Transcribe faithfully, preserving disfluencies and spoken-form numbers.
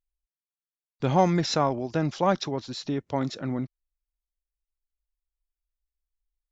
The harm missile will then fly towards the steer point, and when